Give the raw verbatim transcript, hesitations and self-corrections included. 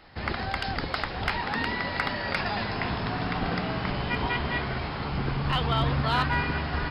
حواء الله